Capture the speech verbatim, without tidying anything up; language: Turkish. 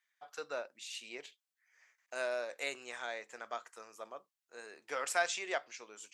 yaptığı da bir şiir. Ee, en nihayetine baktığın zaman. Ee, görsel şiir yapmış oluyorsun